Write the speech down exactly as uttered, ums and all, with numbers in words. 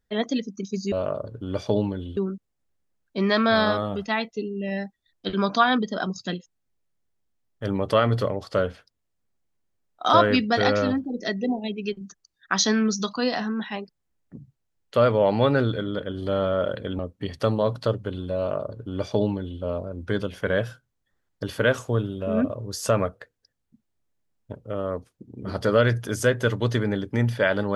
الإعلانات اللي في التلفزيون. آه، اللحوم ال... إنما آه بتاعة ال- المطاعم بتبقى مختلفة. المطاعم بتبقى مختلفة. اه، طيب بيبقى الأكل اللي آه، انت بتقدمه عادي جدا، عشان المصداقية أهم حاجة. طيب هو عموما ال- ال- ال- اللي بيهتم أكتر باللحوم البيض، الفراخ الفراخ وال- مم. والسمك. آه، هتقدري ت- ازاي تربطي بين الاتنين في إعلان